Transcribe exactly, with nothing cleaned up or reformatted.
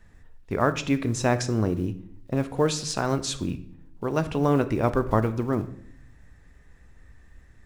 The Archduke and Saxon lady, and of course the silent suite, were left alone at the upper part of the room.